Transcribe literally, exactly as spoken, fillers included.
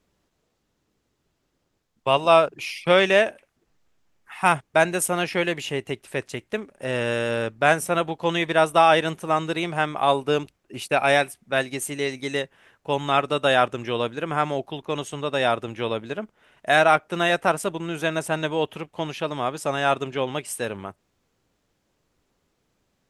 Valla şöyle, ha ben de sana şöyle bir şey teklif edecektim. Ee, ben sana bu konuyu biraz daha ayrıntılandırayım. Hem aldığım işte I E L T S belgesiyle ilgili konularda da yardımcı olabilirim. Hem okul konusunda da yardımcı olabilirim. Eğer aklına yatarsa bunun üzerine seninle bir oturup konuşalım abi. Sana yardımcı olmak isterim ben.